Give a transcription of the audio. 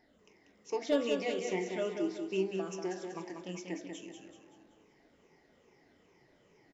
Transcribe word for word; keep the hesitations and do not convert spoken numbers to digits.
Social media is central to Spin Master's marketing strategy.